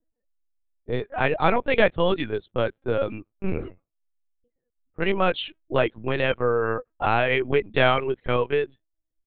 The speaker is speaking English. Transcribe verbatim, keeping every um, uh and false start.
it, I I don't think I told you this, but um, pretty much like whenever I went down with COVID,